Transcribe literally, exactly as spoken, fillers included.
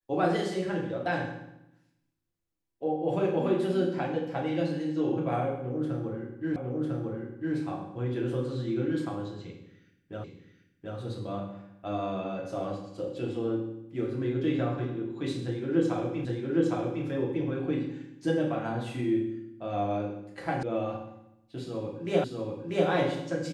我把这件事情看得比较淡，我我会我会就是谈了谈了一段时间之后，我会把它融入成我的日融入成我的日常，我会觉得说这是一个日常的事情，比方说什么呃找找就是说有这么一个对象会会形成一个日常，又变成一个日常，又并非我并非会真的把它去呃看个就是恋恋爱去在